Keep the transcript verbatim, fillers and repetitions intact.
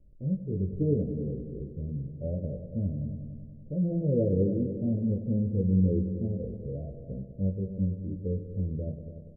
After the cooling races and all that time, somewhere or other we found the things have been made hotter for us than ever since we first turned up